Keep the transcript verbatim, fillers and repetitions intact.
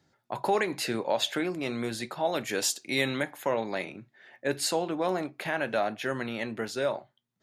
According to Australian musicologist Ian Macfarlane, it sold well in Canada, Germany and Brazil.